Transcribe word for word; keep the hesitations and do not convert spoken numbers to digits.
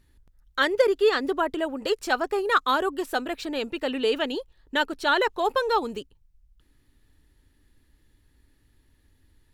అందరికీ అందుబాటులో ఉండే చవకైన ఆరోగ్య సంరక్షణ ఎంపికలు లేవని నాకు చాలా కోపంగా ఉంది.